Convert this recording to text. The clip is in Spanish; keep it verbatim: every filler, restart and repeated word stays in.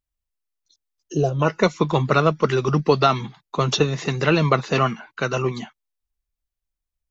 La marca fue comprada por el Grupo Damm, con sede central en Barcelona, Cataluña.